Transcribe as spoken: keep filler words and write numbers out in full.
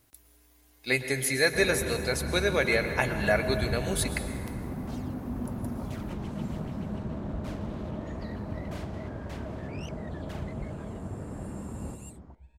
La intensidad de las notas puede variar a lo largo de una música.